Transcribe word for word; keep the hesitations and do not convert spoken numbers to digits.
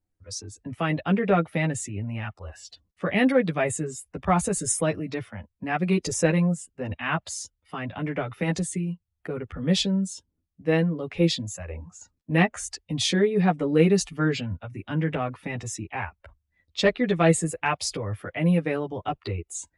services and find Underdog Fantasy in the app list. For Android devices, the process is slightly different. Navigate to Settings, then Apps, find Underdog Fantasy, go to Permissions, then Location Settings. Next, ensure you have the latest version of the Underdog Fantasy app. Check your device's app store for any available updates